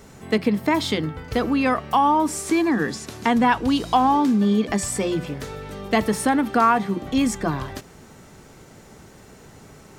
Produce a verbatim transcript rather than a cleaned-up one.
The confession that we are all sinners and that we all need a Savior, that the Son of God, who is God,